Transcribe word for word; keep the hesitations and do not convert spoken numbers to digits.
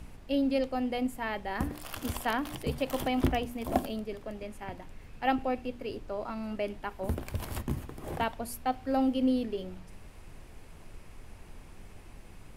Angel Condensada, isa. So, i-check ko pa yung price nitong Angel Condensada. Parang forty-three ito ang benta ko. Tapos, tatlong giniling.